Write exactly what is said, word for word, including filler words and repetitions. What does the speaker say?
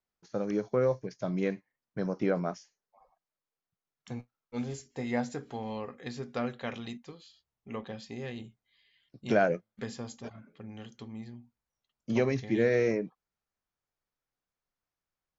gustan los videojuegos, pues también me motiva más. Entonces te guiaste por ese tal Carlitos, lo que hacía y, y Claro, empezaste a aprender tú mismo. y yo me Ok. inspiré